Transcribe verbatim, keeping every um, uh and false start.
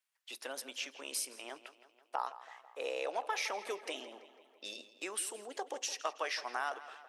de transmitir conhecimento, tá? É uma paixão que eu tenho e eu sou muito apaixonado